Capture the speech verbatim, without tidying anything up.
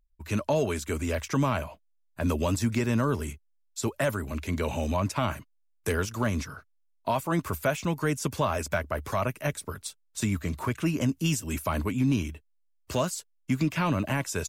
who can always go the extra mile, and the ones who get in early so everyone can go home on time. There's Grainger, offering professional-grade supplies backed by product experts so you can quickly and easily find what you need. Plus, you can count on access